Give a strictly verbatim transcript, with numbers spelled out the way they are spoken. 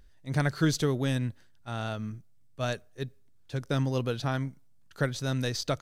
and kind of cruise to a win. Um, but it took them a little bit of time. Credit to them. They stuck